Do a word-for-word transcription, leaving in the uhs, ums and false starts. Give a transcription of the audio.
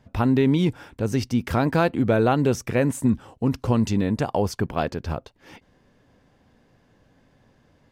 Pandemie, da sich die Krankheit über Landesgrenzen und Kontinente ausgebreitet hat.